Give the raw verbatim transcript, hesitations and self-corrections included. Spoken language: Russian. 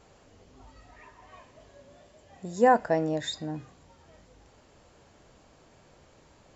я конечно